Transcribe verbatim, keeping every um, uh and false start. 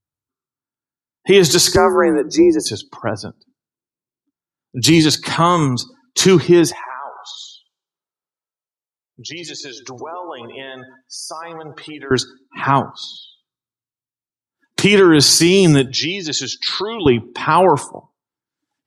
He is discovering that Jesus is present. Jesus comes to his house. Jesus is dwelling in Simon Peter's house. Peter is seeing that Jesus is truly powerful.